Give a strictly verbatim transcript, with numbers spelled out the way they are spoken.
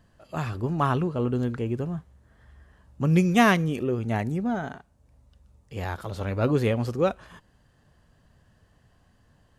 ah gue malu kalau dengerin kayak gitu mah. Mending nyanyi lu, nyanyi mah ya kalau suaranya bagus ya, maksud gue